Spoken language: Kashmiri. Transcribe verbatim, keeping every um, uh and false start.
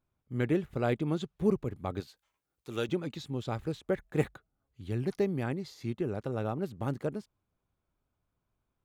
مےٚ ڈٔلۍ فلایٹہ منٛز پوٗرٕ پٲٹھۍ مغز تہٕ لٲجم أکس مسٲفرس پیٹھ کرٛیکھ ییٚلہ نہٕ تٔمۍ میانہ سیٹہِ لتہٕ لگاونس بنٛد کرنس